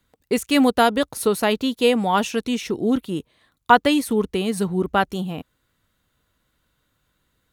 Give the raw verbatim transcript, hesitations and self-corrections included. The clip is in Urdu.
اس کے مطابق سوسائٹی کے معاشرتی شعور کی قطعی صورتیں ظہور پاتی ہیں۔